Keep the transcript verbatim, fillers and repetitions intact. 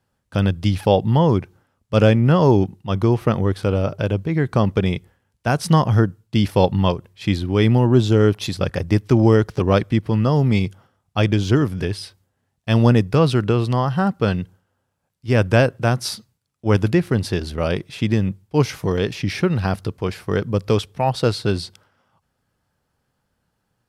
kind of default mode. But I know my girlfriend works at a at a bigger company. That's not her default mode. She's way more reserved. She's like, I did the work. The right people know me. I deserve this. And when it does or does not happen, yeah, that that's where the difference is, right? She didn't push for it. She shouldn't have to push for it. But those processes